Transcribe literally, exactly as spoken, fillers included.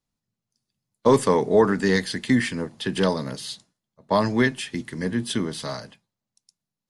Otho ordered the execution of Tigellinus, upon which he committed suicide.